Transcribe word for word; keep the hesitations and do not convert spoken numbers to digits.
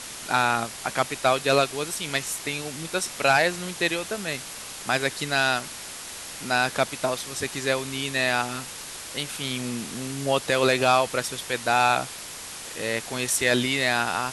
a, a capital de Alagoas, assim, mas tem muitas praias no interior também. Mas aqui na, na capital, se você quiser unir, né, a, enfim, um, um hotel legal para se hospedar, é, conhecer ali, né, a,